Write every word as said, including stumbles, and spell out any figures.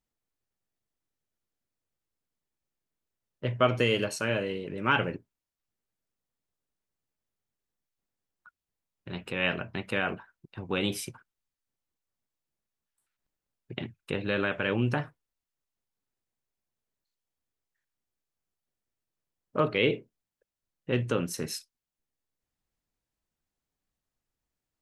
Es parte de la saga de, de Marvel. Tenés que verla, tenés que verla. Es buenísima. Bien, ¿quieres leer la pregunta? Ok, entonces,